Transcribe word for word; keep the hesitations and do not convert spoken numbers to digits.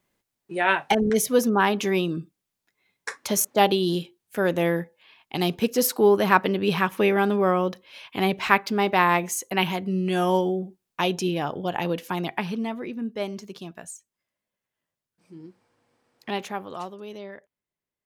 Yeah. And this was my dream, to study further. And I picked a school that happened to be halfway around the world, and I packed my bags, and I had no idea what I would find there. I had never even been to the campus. Mm-hmm. And I traveled all the way there.